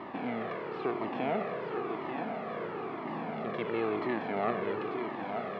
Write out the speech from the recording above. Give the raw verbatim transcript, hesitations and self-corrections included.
Certainly can. Certainly can. You can keep kneeling too if you want. You can too if you want.